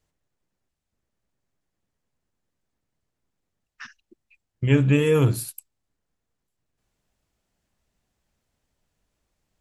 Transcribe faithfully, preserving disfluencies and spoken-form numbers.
Meu Deus.